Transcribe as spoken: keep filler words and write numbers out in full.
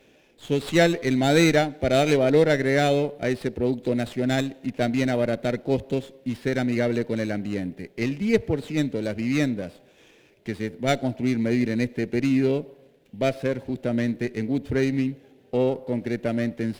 social en madera para darle valor agregado a ese producto nacional y también abaratar costos y ser amigable con el ambiente. El diez por ciento de las viviendas que se va a construir medir en este periodo va a ser justamente en wood framing o concretamente en